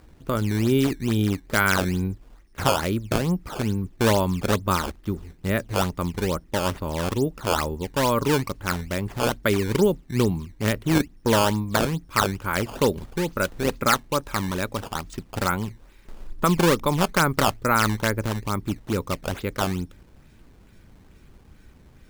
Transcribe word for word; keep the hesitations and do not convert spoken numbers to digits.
ตอนนี้มีการขายแบงค์พันปลอมระบาดอยู่นะทางตำรวจปส.รู้ข่าวแล้วก็ร่วมกับทางแบงค์ชาติไปรวบหนุ่มนะที่ปลอมแบงค์พันขายส่งทั่วประเทศรับว่าทำมาแล้วกว่าสามสิบครั้งตำรวจกองบังคับการปราบปรามการกระทำความผิดเกี่ยวกับอาชญากรรม